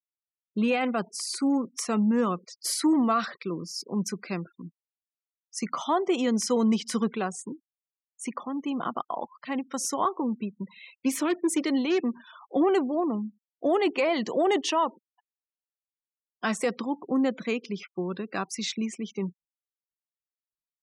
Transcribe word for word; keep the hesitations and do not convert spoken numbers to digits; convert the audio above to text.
Lyanne war zu zermürbt, zu machtlos, um zu kämpfen. Sie konnte ihren Sohn nicht zurücklassen. Sie konnte ihm aber auch keine Versorgung bieten. Wie sollten sie denn leben? Ohne Wohnung, ohne Geld, ohne Job. Als der Druck unerträglich wurde, gab sie schließlich den